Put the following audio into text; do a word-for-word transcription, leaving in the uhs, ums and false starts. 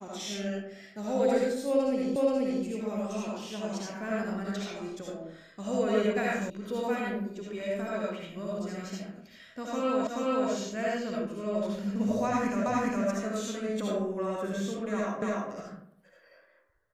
好吃，然后我就说那么一说那么一句话，说好吃好下饭，然后就吵了一周，然后我也不敢说不做饭你就别发表评论，我这样想。但后来我后来我实在是忍不住了，我说我画一道画一道，这都吃了一周了，真受不了了。